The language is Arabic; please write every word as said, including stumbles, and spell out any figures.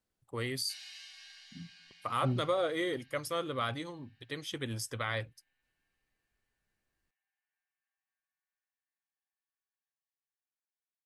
كويس. فقعدنا مم. بقى ايه الكام سنه اللي بعديهم بتمشي بالاستبعاد.